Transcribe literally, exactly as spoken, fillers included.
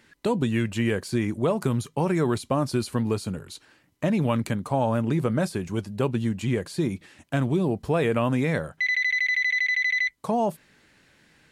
W G X C welcomes audio responses from listeners. Anyone can call and leave a message with W G X C, and we'll play it on the air. Call